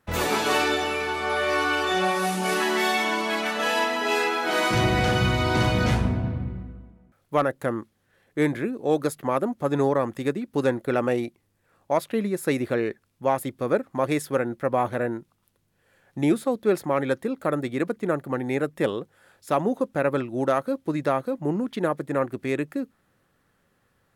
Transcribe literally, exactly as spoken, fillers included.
வணக்கம். இன்று ஆகஸ்ட் மாதம் பதினோராம் திகதி புதன்கிழமை. ஆஸ்திரேலிய செய்திகள் வாசிப்பவர் Maheswaran Prabhakaran. New south Wales மாநிலத்தில் கடந்த இருபத்தி நான்கு மணி நேரத்தில் சமூக பரவல் ஊடாக புதிதாக முன்னூற்றி நாற்பத்தி நான்கு பேருக்கு